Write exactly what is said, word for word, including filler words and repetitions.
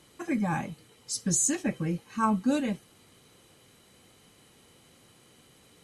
Traffic guide, specifically how good a